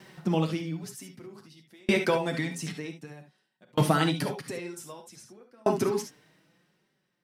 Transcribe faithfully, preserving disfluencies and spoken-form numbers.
hat mal ein bisschen Auszeit gebraucht, ist in die Ferien gegangen, gönnt sich dort ein paar feine Cocktails, lässt sich es gut gehen und daraus